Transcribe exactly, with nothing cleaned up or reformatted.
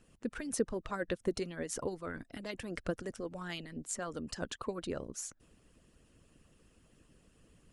The principal part of the dinner is over, and I drink but little wine and seldom touch cordials.